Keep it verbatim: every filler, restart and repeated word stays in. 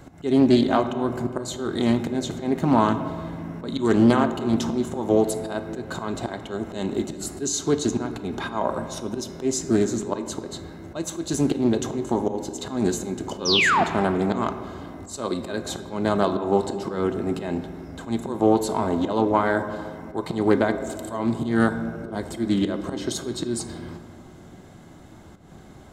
getting the outdoor compressor and condenser fan to come on, but you are not getting twenty-four volts at the contactor, then it just, this switch is not getting power. So this basically is this light switch. Light switch isn't getting the twenty-four volts, it's telling this thing to close and turn everything on. So you gotta start going down that low voltage road, and again, twenty-four volts on a yellow wire, working your way back from here, back through the uh, pressure switches,